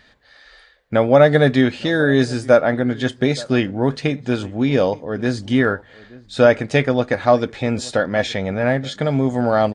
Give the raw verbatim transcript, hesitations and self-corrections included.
Now what I'm going to do here is, is that I'm going to just basically rotate this wheel or this gear so I can take a look at how the pins start meshing, and then I'm just going to move them around